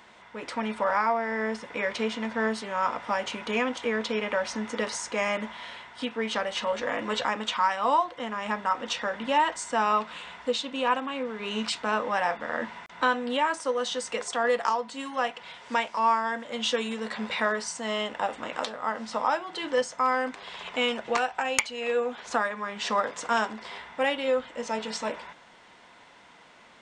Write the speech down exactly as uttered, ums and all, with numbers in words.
Wait twenty-four hours. If irritation occurs, do not apply to damaged, irritated, or sensitive skin. Keep reach out of children, which I'm a child and I have not matured yet, so this should be out of my reach, but whatever. Um, yeah, so let's just get started. I'll do like my arm and show you the comparison of my other arm. So I will do this arm, and what I do, sorry, I'm wearing shorts. Um, what I do is I just like